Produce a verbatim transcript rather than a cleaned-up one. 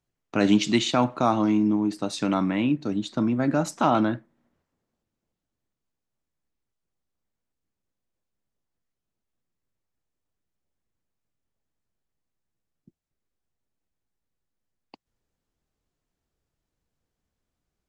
Pra gente deixar o carro aí no estacionamento, a gente também vai gastar, né?